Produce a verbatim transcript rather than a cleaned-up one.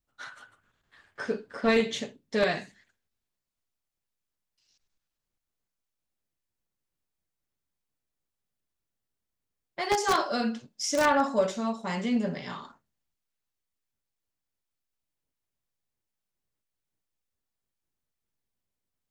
可可以吃，对，哎，那像呃，希腊的火车环境怎么样啊？